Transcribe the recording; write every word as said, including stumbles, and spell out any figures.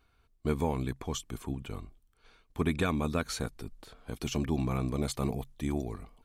med vanlig postbefordran, på det gammaldags sättet eftersom domaren var nästan åttio år